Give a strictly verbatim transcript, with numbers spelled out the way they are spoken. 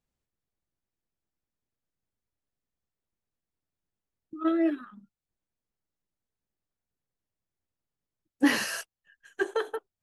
妈呀！